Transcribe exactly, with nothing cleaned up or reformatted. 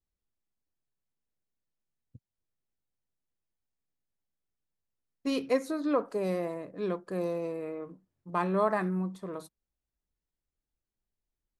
Sí, eso es lo que, lo que valoran mucho los